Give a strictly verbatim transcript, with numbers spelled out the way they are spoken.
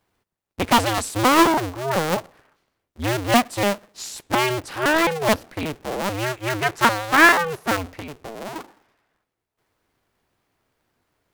Because in a small group, you get to spend time with people, you, you get to learn from people,